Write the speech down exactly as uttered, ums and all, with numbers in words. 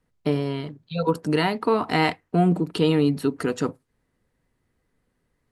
E yogurt greco e un cucchiaino di zucchero, cioè